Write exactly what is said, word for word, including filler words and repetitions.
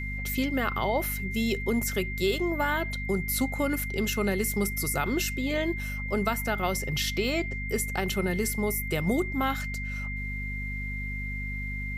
fiel mir auf, wie unsere Gegenwart und Zukunft im Journalismus zusammenspielen, und was daraus entsteht, ist ein Journalismus, der Mut macht